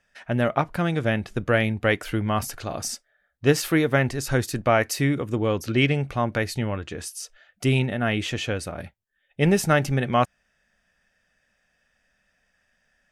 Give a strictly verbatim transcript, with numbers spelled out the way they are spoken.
and their upcoming event, the Brain Breakthrough Masterclass. This free event is hosted by two of the world's leading plant-based neurologists, Dean and Ayesha Sherzai. In this ninety-minute masterclass,